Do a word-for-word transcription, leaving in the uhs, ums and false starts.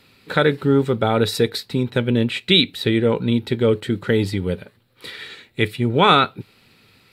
cut a groove about a sixteenth of an inch deep, so you don't need to go too crazy with it. If you want,